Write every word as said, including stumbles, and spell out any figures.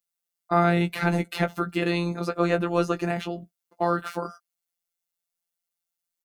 I kind of kept forgetting. I was like, "Oh, yeah, there was, like, an actual arc for